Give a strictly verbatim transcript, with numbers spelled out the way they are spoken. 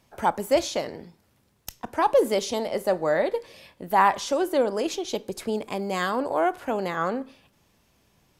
Proposition. A proposition is a word that shows the relationship between a noun or a pronoun